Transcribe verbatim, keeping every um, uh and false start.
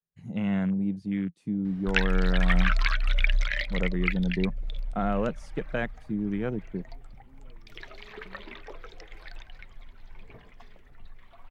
and leaves you to your, uh, whatever you're gonna do. Uh, let's get back to the other two.